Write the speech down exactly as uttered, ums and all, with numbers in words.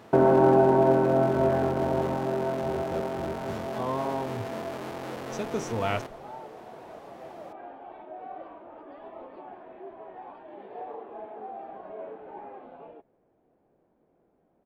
Um, set this last.